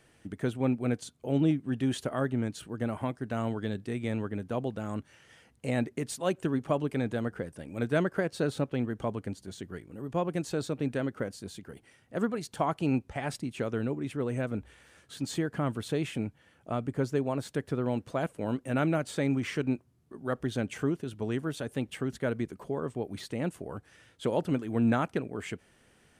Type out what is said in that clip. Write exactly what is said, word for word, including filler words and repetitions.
Because when, when it's only reduced to arguments, we're going to hunker down, we're going to dig in, we're going to double down. And it's like the Republican and Democrat thing. When a Democrat says something, Republicans disagree. When a Republican says something, Democrats disagree. Everybody's talking past each other. Nobody's really having sincere conversation uh, because they want to stick to their own platform. And I'm not saying we shouldn't represent truth as believers. I think truth's got to be at the core of what we stand for. So ultimately, we're not going to worship